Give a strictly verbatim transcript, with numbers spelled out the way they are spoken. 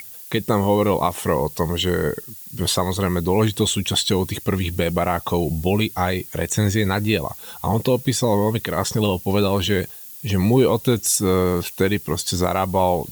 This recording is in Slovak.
Keď tam hovoril Afro o tom, že samozrejme dôležitou súčasťou tých prvých B-barákov boli aj recenzie na diela. A on to opísal veľmi krásne, lebo povedal, že, že môj otec vtedy proste zarábal